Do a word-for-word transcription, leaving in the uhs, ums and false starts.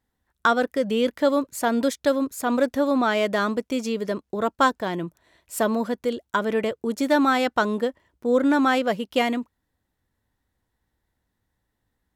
അവർക്ക് ദീർഘവും സന്തുഷ്ടവും സമൃദ്ധവുമായ ദാമ്പത്യജീവിതം ഉറപ്പാക്കാനും സമൂഹത്തിൽ അവരുടെ ഉചിതമായ പങ്ക് പൂർണ്ണമായി വഹിക്കാനും